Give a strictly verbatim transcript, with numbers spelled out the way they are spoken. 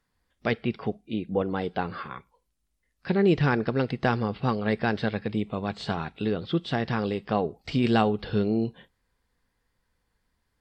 ไปติดคุกอีกบนใหม่ต่างหากขณะนี้ท่านกำลังติดตามรับฟังรายการสารคดีประวัติศาสตร์เรื่องสุดสายทางเลเก่าที่เล่าถึง